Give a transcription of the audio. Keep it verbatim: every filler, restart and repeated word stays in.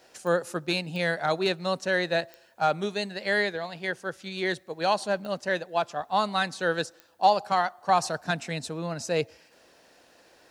for, for being here. Uh, we have military that uh, move into the area. They're only here for a few years, but we also have military that watch our online service all across our country. And so we want to say